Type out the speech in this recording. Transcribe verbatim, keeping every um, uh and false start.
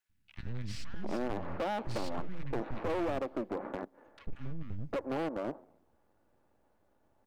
Fast on is so radically different that normal